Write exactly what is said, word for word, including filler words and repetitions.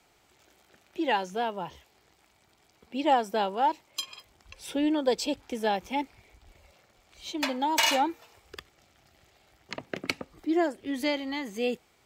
Biraz daha var. Biraz daha var. Suyunu da çekti zaten. Şimdi ne yapıyorum? Biraz üzerine zeyt,